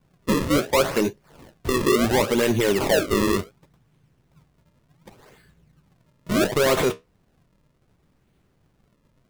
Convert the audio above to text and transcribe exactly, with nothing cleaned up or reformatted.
The question is jumping in here this afternoon. The process